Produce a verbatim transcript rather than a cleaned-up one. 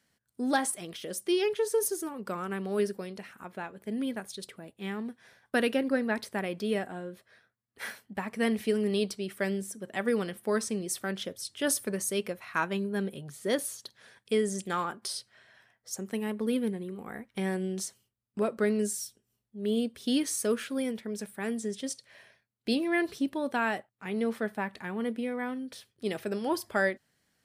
less anxious. The anxiousness is not gone. I'm always going to have that within me. That's just who I am. But again, going back to that idea of back then feeling the need to be friends with everyone and forcing these friendships just for the sake of having them exist is not something I believe in anymore. And what brings me peace socially in terms of friends is just being around people that I know for a fact I want to be around. You know, for the most part,